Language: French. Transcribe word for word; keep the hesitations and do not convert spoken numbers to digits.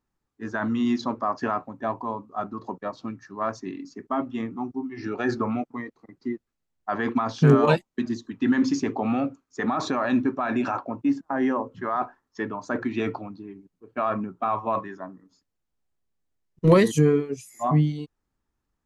les amis sont partis raconter encore à d'autres personnes, tu vois, c'est c'est pas bien. Donc, vaut mieux je reste dans mon coin tranquille avec ma soeur, Ouais. on peut discuter, même si c'est comment, c'est ma soeur, elle ne peut pas aller raconter ça ailleurs, tu vois. C'est dans ça que j'ai grandi. Je préfère ne pas avoir des amis aussi. Ouais, Et, je, je tu vois, suis,